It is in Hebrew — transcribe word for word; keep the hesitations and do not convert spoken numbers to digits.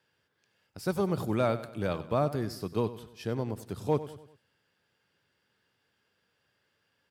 הספר מחולק לארבעת היסודות שהם המפתחות